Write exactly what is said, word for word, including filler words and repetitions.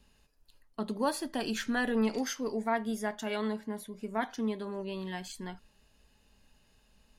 "Odgłosy te i szmery nie uszły uwagi zaczajonych nasłuchiwaczy niedomówień leśnych."